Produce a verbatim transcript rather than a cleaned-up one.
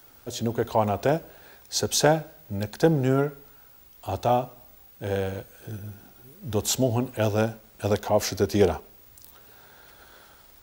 që nuk e kanë atë, sepse në këtë mënyrë ata e, do të smuhen edhe, edhe kafshët e tjera.